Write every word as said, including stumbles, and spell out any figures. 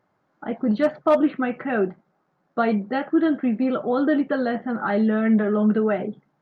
I could just publish my code, but that wouldn't reveal all the little lessons I learned along the way.